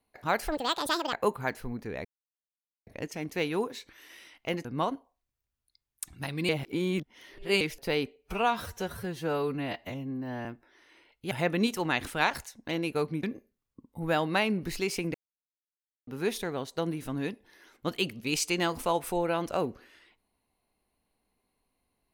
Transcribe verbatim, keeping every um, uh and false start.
hard voor moeten werken. En zij hebben daar ook hard voor moeten werken. Het zijn twee jongens. En de man, mijn meneer, heeft twee prachtige zonen. En uh, ja, hebben niet om mij gevraagd. En ik ook niet. Hoewel mijn beslissing bewuster was dan die van hun. Want ik wist in elk geval op voorhand, oh...